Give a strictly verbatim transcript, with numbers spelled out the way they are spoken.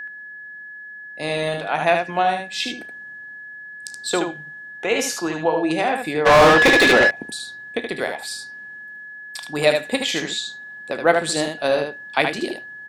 and I have my sheep. So basically what we have here are pictograms, pictographs. We have pictures that represent an idea.